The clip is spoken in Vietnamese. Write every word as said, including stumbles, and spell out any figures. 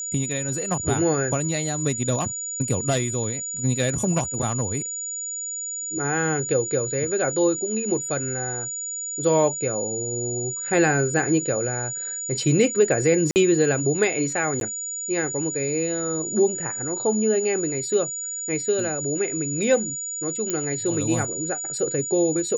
thì những cái đấy nó dễ nọt vào. Còn như anh em mình thì đầu óc kiểu đầy rồi ấy, những cái đấy nó không nọt được vào nổi ấy. Mà kiểu kiểu thế, với cả tôi cũng nghĩ một phần là do kiểu hay là dạng như kiểu là chín x với cả Gen Z bây giờ làm bố mẹ thì sao nhỉ? Nhưng mà có một cái buông thả nó không như anh em mình ngày xưa. Ngày xưa ừ. là bố mẹ mình nghiêm. Nói chung là ngày xưa Ồ, mình đi rồi. học cũng dạng sợ thầy cô với sợ